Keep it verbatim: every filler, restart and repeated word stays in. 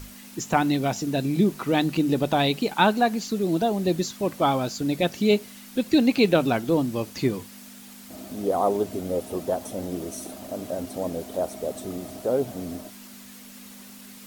स्थानीय बासिन्दा ल्युक ऱ्यान्किनले बताए कि आगलागी सुरु हुँदा उनले विस्फोटको आवाज सुनेका थिए र त्यो निकै डरलाग्दो अनुभव थियो। Yeah, I lived in there for about ten years and, and until I moved house about two years ago. And